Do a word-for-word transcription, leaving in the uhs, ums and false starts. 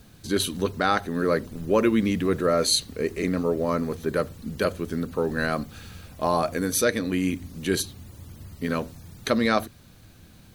Just look back and we're like, what do we need to address? A, a number one, with the depth, depth within the program. Uh, and then secondly, just, you know, coming off